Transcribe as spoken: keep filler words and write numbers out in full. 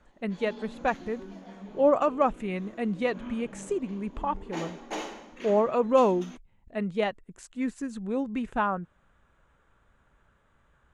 and yet respected, or a ruffian and yet be exceedingly popular, or a rogue and yet excuses will be found.